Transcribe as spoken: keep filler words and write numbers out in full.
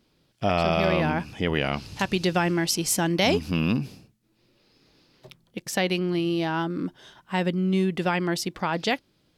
Um, so here we are. Here we are. Happy Divine Mercy Sunday. Mm-hmm. Excitingly, um, I have a new Divine Mercy project